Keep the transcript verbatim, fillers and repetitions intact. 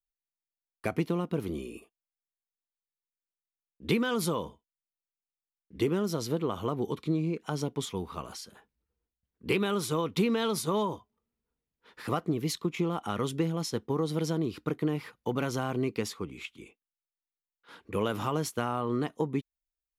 Kapitola první. Dymelzo! Dymelza zvedla hlavu od knihy a zaposlouchala se. Dymelzo, Dymelzo! Chvatně vyskočila a rozběhla se po rozvrzaných prknech obrazárny ke schodišti. Dole v hale stál neobyčejný